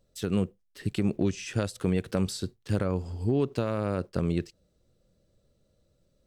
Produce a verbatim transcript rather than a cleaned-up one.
Це, ну, таким участком, як там Терагота, там є